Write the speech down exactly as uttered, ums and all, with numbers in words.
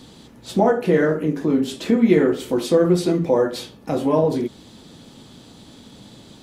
SmartCare includes two years for service and parts, as well as a